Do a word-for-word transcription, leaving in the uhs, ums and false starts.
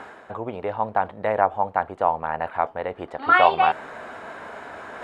คุณผู้หญิงได้ห้องตามได้รับห้องตามที่จองมานะครับไม่ได้ผิดจากที่จองมา